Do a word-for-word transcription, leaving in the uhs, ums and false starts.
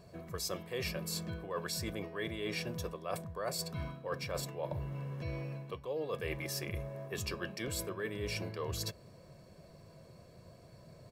for some patients who are receiving radiation to the left breast or chest wall. The goal of A B C is to reduce the radiation dose